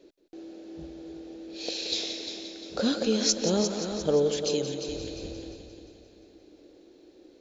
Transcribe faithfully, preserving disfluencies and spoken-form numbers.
Как я стал русским?